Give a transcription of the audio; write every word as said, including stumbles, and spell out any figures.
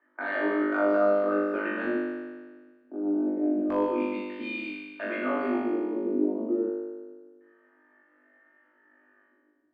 I ordered, I was out for like thirty minutes. Uh, no E V P. I mean, normally